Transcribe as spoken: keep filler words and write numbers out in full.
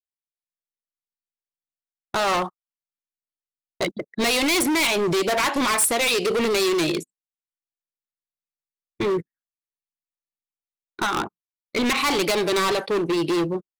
اه. مايونيز ما عندي، ببعتهم على السريع يجيبوا لي مايونيز. مم. اه، المحل جنبنا على طول بيجيبوا.